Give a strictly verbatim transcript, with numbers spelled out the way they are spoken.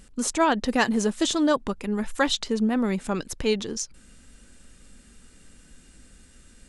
Lestrade took out his official notebook and refreshed his memory from its pages.